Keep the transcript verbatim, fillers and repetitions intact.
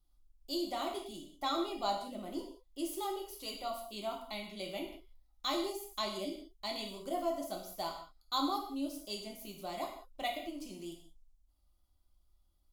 ఈ దాడికి తామే బాధ్యులమని Islamic state of Iraq and లెవెంట్, ISIL అనే ఉగ్రవాద సంస్థ అమాక్ న్యూస్ ఏజెన్సీ ద్వారా ప్రకటించింది.